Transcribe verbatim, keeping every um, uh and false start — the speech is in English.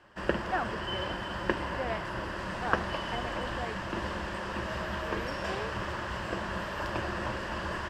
That was good. Good actually. Oh, and it was like, seriously?